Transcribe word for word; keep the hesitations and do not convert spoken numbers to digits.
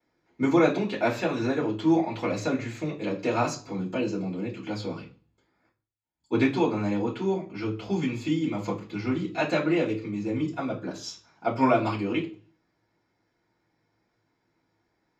Me voilà donc à faire des allers-retours entre la salle du fond et la terrasse pour ne pas les abandonner toute la soirée. Au détour d'un aller-retour, je trouve une fille, ma foi plutôt jolie, attablée avec mes amis à ma place. Appelons-la Marguerite.